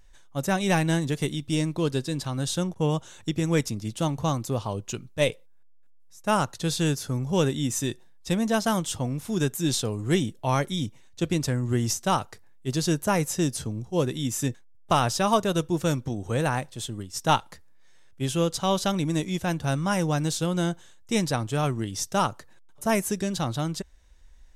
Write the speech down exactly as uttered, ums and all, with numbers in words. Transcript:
哦，这样一来呢，你就可以一边过着正常的生活，一边为紧急状况做好准备。Stock 就是存货的意思，前面加上重复的字首 re re 就变成 restock， 也就是再次存货的意思，把消耗掉的部分补回来就是 restock。 比如说超商里面的御饭团卖完的时候呢，店长就要 restock， 再次跟厂商